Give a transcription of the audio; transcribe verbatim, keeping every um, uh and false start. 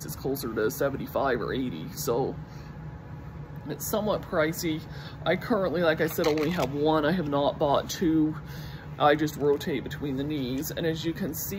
it's closer to seventy-five or eighty, so it's somewhat pricey. I currently, like I said, only have one. I have not bought two. I just rotate between the knees, and as you can see,